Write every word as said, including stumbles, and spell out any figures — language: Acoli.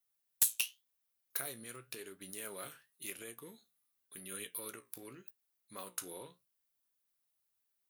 Ka imito tedo binyewa i rego onyo i odo pul ma otwo,